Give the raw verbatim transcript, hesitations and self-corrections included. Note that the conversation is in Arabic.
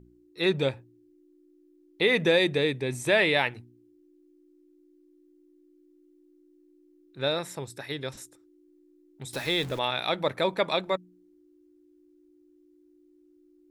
ايه ده؟ ايه ده ايه ده ايه ده ازاي يعني؟ لا يا اسطى، مستحيل يا اسطى. مستحيل، ده مع اكبر كوكب اكبر.